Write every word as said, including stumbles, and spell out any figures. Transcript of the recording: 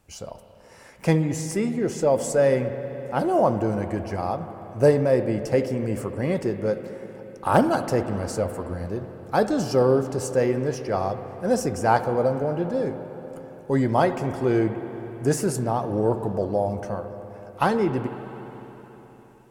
yourself. Can you see yourself saying, I know I'm doing a good job. They may be taking me for granted, but I'm not taking myself for granted. I deserve to stay in this job, and that's exactly what I'm going to do. Or you might conclude, this is not workable long term. I need to be